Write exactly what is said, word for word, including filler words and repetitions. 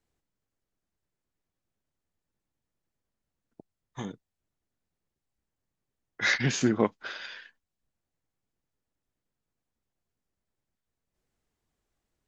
はい。すごい。